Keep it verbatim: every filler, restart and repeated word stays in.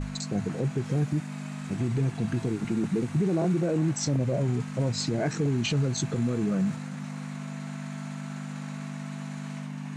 استخدم الارض بتاعتي اجيب بيها الكمبيوتر الجديد، لان الكمبيوتر اللي عندي بقى له مية سنه بقى وخلاص يعني اخره يشغل سوبر ماريو يعني.